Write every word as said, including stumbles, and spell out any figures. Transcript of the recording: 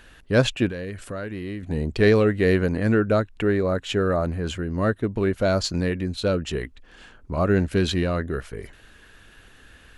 Yesterday, Friday evening, Taylor gave an introductory lecture on his remarkably fascinating subject, modern physiography.